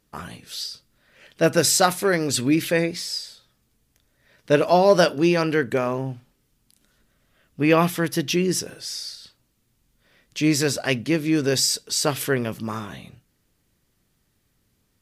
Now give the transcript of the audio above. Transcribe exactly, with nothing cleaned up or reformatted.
lives. That the sufferings we face, that all that we undergo, we offer to Jesus. Jesus, I give you this suffering of mine.